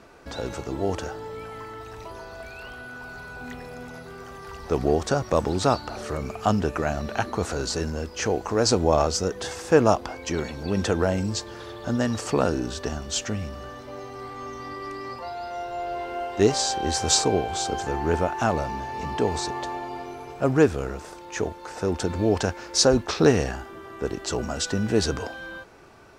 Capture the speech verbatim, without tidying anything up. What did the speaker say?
Over the water. The water bubbles up from underground aquifers in the chalk reservoirs that fill up during winter rains and then flows downstream. This is the source of the River Allen in Dorset, a river of chalk filtered water so clear that it's almost invisible.